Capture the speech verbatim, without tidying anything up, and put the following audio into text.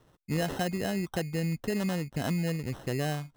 إلى خبير يقدم كلمة للتأمل والسلام.